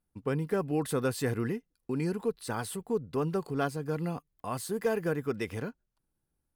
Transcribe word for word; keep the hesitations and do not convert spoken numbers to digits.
कम्पनीका बोर्ड सदस्यहरूले उनीहरूको चासोको द्वन्द्व खुलासा गर्न अस्वीकार गरेको देखेर